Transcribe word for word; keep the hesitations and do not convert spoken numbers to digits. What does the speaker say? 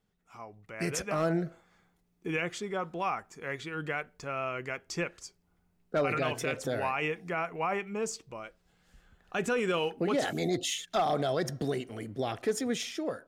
how bad it's it is. Un- it actually got blocked. Actually, or got uh, got tipped. Probably I don't know if that's why right. it got why it missed, but I tell you though. Well, yeah, I mean, it's oh no, it's blatantly blocked because it was short.